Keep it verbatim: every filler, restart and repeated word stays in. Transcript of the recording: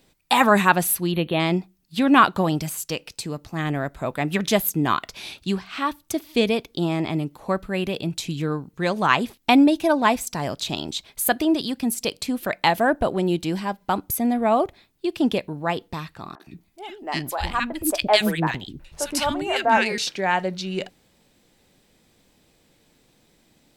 ever have a suite again, you're not going to stick to a plan or a program. You're just not. You have to fit it in and incorporate it into your real life and make it a lifestyle change, something that you can stick to forever, but when you do have bumps in the road, you can get right back on. Yeah, that's, that's what, what happens, happens to everybody. everybody. So, so tell me about your strategy